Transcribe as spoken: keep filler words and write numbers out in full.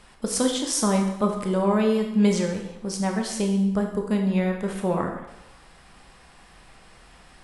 But such a sight of glory and misery was never seen by buccaneer before.